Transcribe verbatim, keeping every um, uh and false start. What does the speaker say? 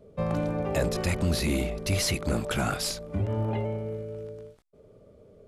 Entdecken Sie die Signum Class.